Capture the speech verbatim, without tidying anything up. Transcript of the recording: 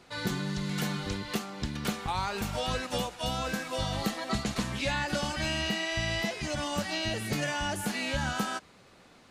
Al polvo, polvo, y a lo negro, desgracia.